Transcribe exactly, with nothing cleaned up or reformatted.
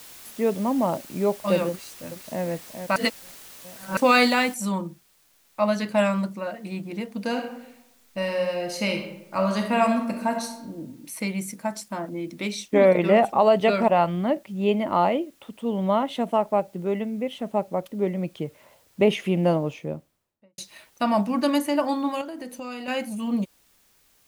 istiyordum ama yok O dedi. yok işte. Evet. Evet. Ben de Twilight Zone. Alacakaranlık'la ilgili. Bu da eee, şey Alacakaranlık'ta kaç serisi kaç taneydi? Beş miydi? Şöyle Dört mü? Dört. Alacakaranlık, Yeni Ay, Tutulma, Şafak Vakti bölüm bir, Şafak Vakti bölüm iki. Beş filmden oluşuyor. Tamam, burada mesela on numarada The Twilight Zone.